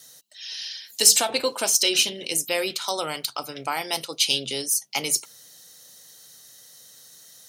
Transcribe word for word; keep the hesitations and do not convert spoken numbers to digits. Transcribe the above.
This tropical crustacean is very tolerant of environmental changes and is